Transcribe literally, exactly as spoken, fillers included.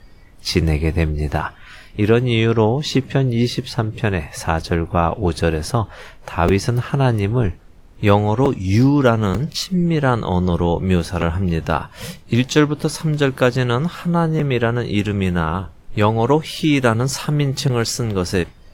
지내게 됩니다. 이런 이유로 시편 이십삼 편의 사 절과 오 절에서 다윗은 하나님을 영어로 you라는 친밀한 언어로 묘사를 합니다. 일 절부터 삼 절까지는 하나님이라는 이름이나 영어로 he라는 삼인칭을 쓴 것에